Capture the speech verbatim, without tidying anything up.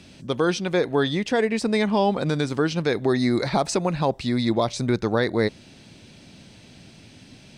the version of it where you try to do something at home, and then there's a version of it where you have someone help you, you watch them do it the right way.